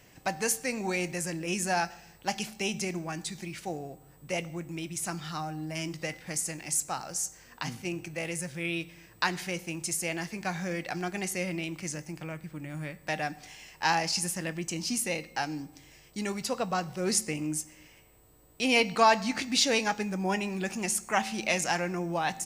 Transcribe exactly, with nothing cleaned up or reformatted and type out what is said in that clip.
But this thing where there's a laser, like if they did one, two, three, four, that would maybe somehow land that person a spouse. I mm. think that is a very unfair thing to say. And I think I heard, I'm not going to say her name because I think a lot of people know her, but um, uh, she's a celebrity. And she said, um, you know, we talk about those things. And yet, God, you could be showing up in the morning looking as scruffy as I don't know what.